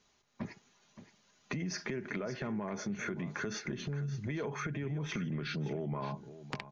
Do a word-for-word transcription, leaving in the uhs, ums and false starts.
Dies gilt gleichermaßen für die christlichen wie auch für die muslimischen Roma.